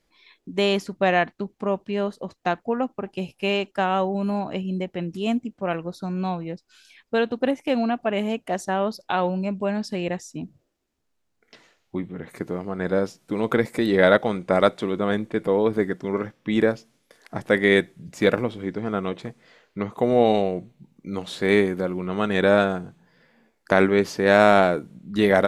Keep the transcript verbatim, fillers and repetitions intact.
de superar tus propios obstáculos, porque es que cada uno es independiente y por algo son novios. Pero ¿tú crees que en una pareja de casados aún es bueno seguir así? Uy, pero es que de todas maneras, ¿tú no crees que llegar a contar absolutamente todo desde que tú respiras hasta que cierras los ojitos en la noche, no es como, no sé, de alguna manera tal vez sea llegar